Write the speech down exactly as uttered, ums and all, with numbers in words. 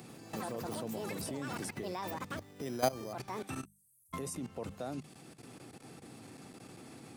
Nosotros somos conscientes que el agua, el agua es importante.